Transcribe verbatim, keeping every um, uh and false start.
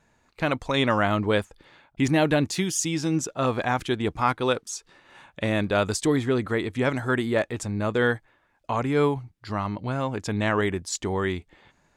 kind of playing around with. He's now done two seasons of After the Apocalypse, and uh, the story's really great. If you haven't heard it yet, it's another audio drama. Well, it's a narrated story